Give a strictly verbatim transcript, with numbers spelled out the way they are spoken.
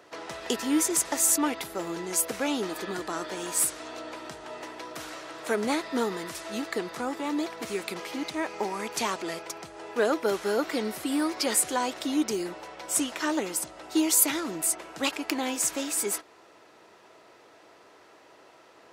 It uses a smartphone as the brain of the mobile base. From that moment, you can program it with your computer or tablet. Robobo can feel just like you do. See colors, hear sounds, recognize faces,